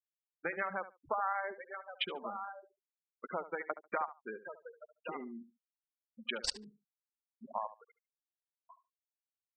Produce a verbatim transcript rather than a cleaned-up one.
They now have five children because they adopted King Jesse.